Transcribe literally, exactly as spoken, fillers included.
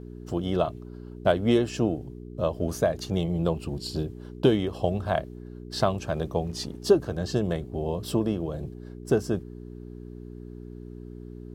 服伊朗来约束呃胡塞青年运动组织对于红海商船的攻击，这可能是美国苏利文这次